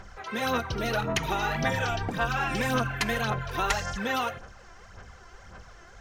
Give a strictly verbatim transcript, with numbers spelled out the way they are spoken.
मैं और मेरा भाई मेरा भाई मैं और मेरा भाई मैं और